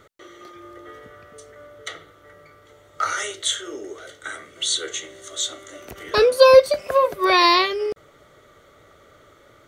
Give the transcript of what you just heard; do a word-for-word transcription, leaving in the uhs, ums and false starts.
I too am searching for something. I'm searching for friends.